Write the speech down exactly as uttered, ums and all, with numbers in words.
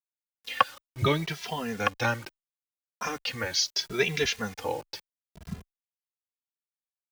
I'm going to find that damned alchemist, the Englishman thought.